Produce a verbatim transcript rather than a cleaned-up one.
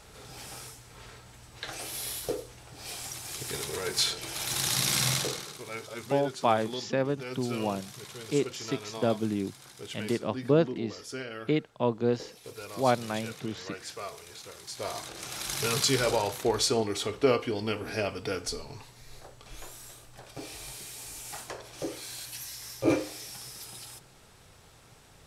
Get it right. four five seven two one eight six W and date of birth is eight August nineteen twenty-six. Now, once you have all four cylinders hooked up, you'll never have a dead zone.